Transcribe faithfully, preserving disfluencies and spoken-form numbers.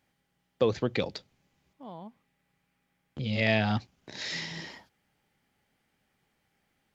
Both were killed. Oh. Yeah.